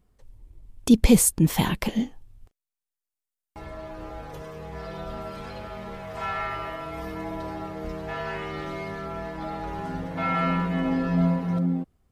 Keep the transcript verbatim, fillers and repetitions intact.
Die Pistenferkel.